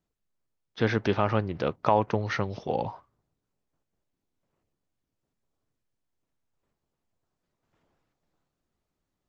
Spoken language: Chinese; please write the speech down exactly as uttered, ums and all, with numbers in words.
就是比方说你的高中生活。